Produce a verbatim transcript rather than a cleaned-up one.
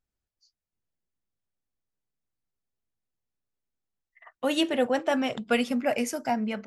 Oye, pero cuéntame, por ejemplo, ¿eso cambia